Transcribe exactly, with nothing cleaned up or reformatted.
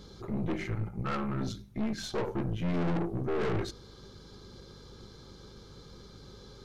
condition known as esophageal varices.